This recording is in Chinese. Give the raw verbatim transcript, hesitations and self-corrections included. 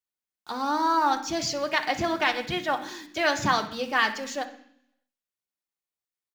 哦，确实，我感，而且我感觉这种这种小笔杆就是